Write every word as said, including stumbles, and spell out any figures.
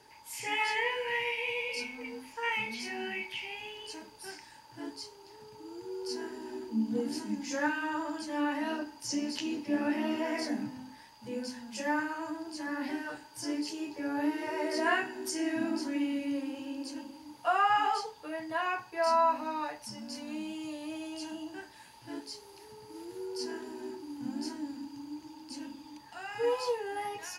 If you drown, I help to keep your head up. If you drown, I help to keep your head up to breathe. Open up your heart to me. Relax